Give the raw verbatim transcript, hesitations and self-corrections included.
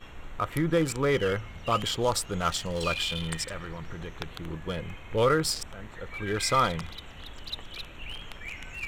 A few days later, Babiš lost the national elections everyone predicted he would win. Voters sent a clear sign.